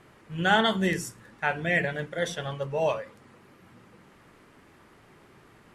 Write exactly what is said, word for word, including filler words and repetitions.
None of these had made an impression on the boy.